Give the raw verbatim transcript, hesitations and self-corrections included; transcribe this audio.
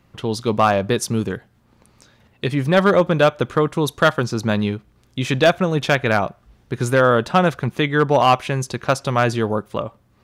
Tools go by a bit smoother. If you've never opened up the Pro Tools Preferences menu, you should definitely check it out, because there are a ton of configurable options to customize your workflow.